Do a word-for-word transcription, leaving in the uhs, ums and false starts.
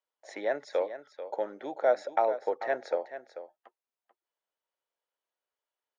Scienco kondukas al potenco.